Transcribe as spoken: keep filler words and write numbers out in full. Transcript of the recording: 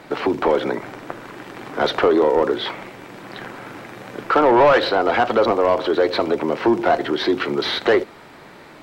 The food poisoning, as per your orders. Colonel Royce and a half a dozen other officers ate something from a food package received from the state.